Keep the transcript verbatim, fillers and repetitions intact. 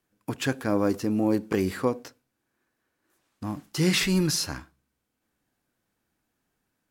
očakávajte môj príchod. No, teším sa.